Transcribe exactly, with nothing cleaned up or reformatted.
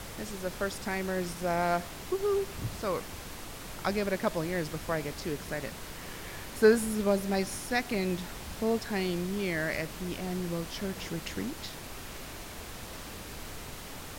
This is a first timer's, uh, woohoo. So I'll give it a couple of years before I get too excited. So this is, was my second full-time year at the annual church retreat.